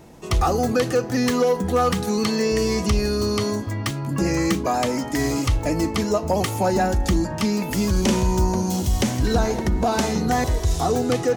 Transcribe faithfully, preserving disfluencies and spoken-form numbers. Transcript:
I will make a pillar of cloud to lead you day by day, and a pillar of fire to give you light by night. I will make a